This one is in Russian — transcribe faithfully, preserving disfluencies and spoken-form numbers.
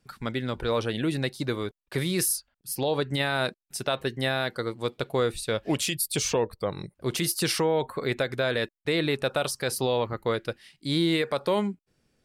мобильного приложения. Люди накидывают квиз, слово дня, цитата дня, как вот такое все. Учить стишок там. Учить стишок и так далее. Дели, татарское слово какое-то. И потом